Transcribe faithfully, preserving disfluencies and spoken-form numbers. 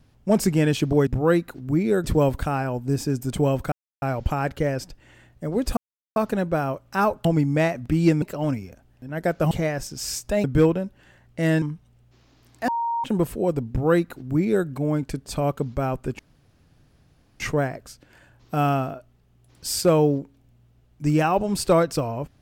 Once again, it's your boy Break. We are twelve Kyle. This is the twelve Kyle podcast, and we're talk- talking about out homie Matt B in Laconia. And I got the cast staying in the building. And as I mentioned before the break, we are going to talk about the tr- tracks. Uh, so the album starts off